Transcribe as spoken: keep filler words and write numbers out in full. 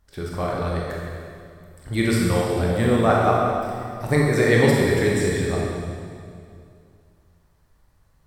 which was quite like, you just know, like, you know, like that, I think is it, it must be the train station, like,